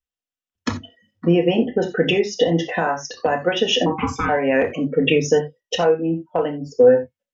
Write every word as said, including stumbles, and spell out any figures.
The event was produced and cast by British impresario and producer Tony Hollingsworth.